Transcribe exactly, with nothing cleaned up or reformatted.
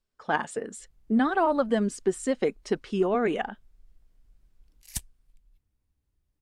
classes, not all of them specific to Peoria.